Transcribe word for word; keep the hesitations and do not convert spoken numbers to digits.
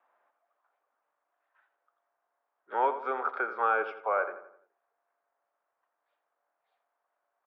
Ну, Дзинг, ты знаешь, парень.